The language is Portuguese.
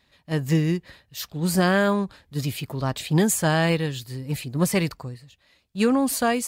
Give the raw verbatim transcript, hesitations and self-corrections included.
de exclusão, de dificuldades financeiras, de, enfim, de uma série de coisas. E eu não sei